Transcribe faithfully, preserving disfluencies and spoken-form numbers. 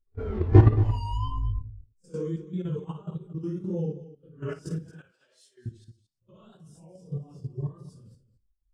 So we, you know, a lot of political aggressive